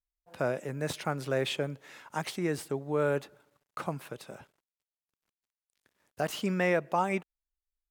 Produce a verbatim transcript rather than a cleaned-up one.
in this translation actually is the word comforter. That he may abide